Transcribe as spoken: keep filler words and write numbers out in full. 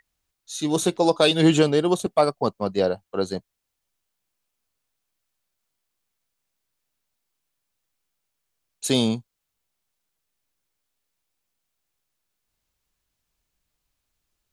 Se você colocar aí no Rio de Janeiro, você paga quanto uma diária, por exemplo? Sim,